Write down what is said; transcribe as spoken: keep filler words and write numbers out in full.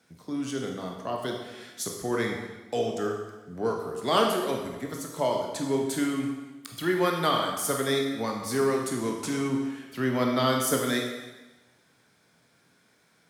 Inclusion, a nonprofit supporting older workers. Lines are open. Give us a call at two oh two, three one nine, seven eight one zero, two oh two, three one nine, seven eight